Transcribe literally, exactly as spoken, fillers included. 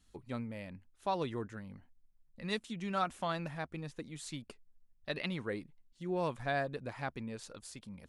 young man, follow your dream. And if you do not find the happiness that you seek, at any rate, you will have had the happiness of seeking it.